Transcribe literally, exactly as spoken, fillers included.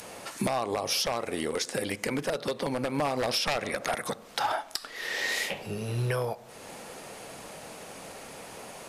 maalaussarjoista. Eli mitä tuo tuommoinen maalaussarja tarkoittaa? No,